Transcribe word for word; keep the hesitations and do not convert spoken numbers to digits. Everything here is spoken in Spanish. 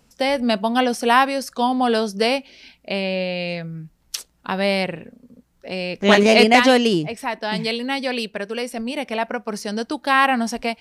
usted me ponga los labios como los de, eh, a ver... Eh, de Angelina Jolie. Exacto, Angelina Jolie, pero tú le dices, mira, que la proporción de tu cara, no sé qué.